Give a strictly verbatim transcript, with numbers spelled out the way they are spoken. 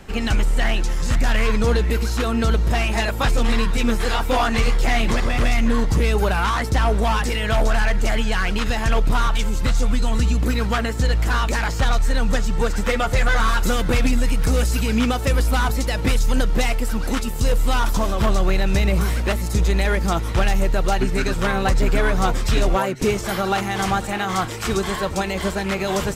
and I'm insane. Just gotta ignore the bitch cause she don't know the pain. Had to fight so many demons that I far a nigga came. Brand new crib with a high style watch. Did it all without a daddy, I ain't even had no pop. If you snitchin', we gon' leave you bleeding, running to the cops. Gotta shout out to them Reggie boys cause they my favorite ops. Little baby looking good, she give me my favorite slops. Hit that bitch from the back and some Gucci flip flops. Hold on, hold on, wait a minute, that's just too generic, huh? When I hit the block, these niggas running like Jake Garrett, huh? She a white bitch, sounds like Hannah Montana, huh? She was disappointed cause a nigga was a